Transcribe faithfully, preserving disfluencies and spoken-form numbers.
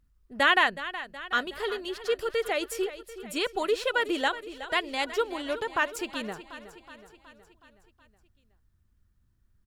দাঁড়ান, আমি খালি নিশ্চিত হতে চাইছি যে পরিষেবা দিলাম তার ন্যায্য মূল্যটা পাচ্ছে কিনা।